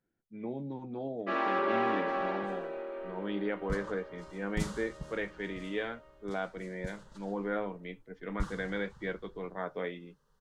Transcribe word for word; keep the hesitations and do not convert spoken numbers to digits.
No, no, no, terrible, no, no me iría por eso, definitivamente preferiría la primera, no volver a dormir, prefiero mantenerme despierto todo el rato ahí